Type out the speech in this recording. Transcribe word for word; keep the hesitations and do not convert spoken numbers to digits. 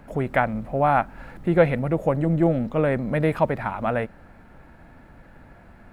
คุยกันเพราะว่าพี่ก็เห็นว่าทุกคนยุ่งๆก็เลยไม่ได้เข้าไปถามอะไร